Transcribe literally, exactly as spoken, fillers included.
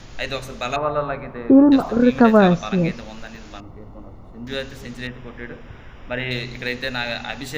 అయితే ఒకసారి బల వల్ల లాగితే ఉందని మనకి సింధు అయితే సెంచరీ అయితే కొట్టాడు. మరి ఇక్కడైతే నా అభిషేక్